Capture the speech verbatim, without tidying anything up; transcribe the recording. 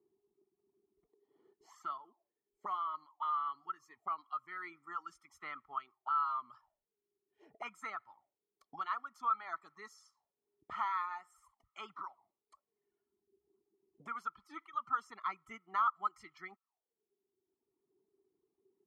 So, from, um, what is it, from a very realistic standpoint, um, example, when I went to America this past April, there was a particular person I did not want to drink.